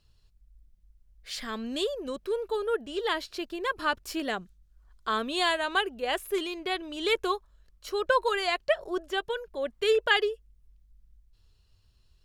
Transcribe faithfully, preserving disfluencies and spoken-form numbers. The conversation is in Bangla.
সামনেই নতুন কোনও ডিল আসছে কিনা ভাবছিলাম। আমি আর আমার গ্যাস সিলিণ্ডার মিলে তো ছোট করে একটা উদযাপন করতেই পারি।